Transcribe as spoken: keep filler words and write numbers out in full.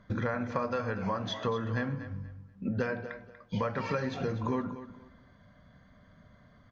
His grandfather had once told him that butterflies were good